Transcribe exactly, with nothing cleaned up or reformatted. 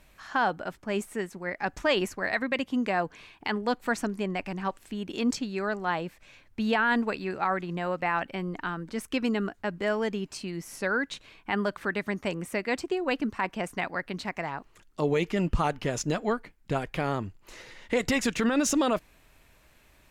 hub of places where a place where everybody can go and look for something that can help feed into your life beyond what you already know about, and um, just giving them ability to search and look for different things. So go to the Awaken Podcast Network and check it out. awaken podcast network dot com. Hey, it takes a tremendous amount of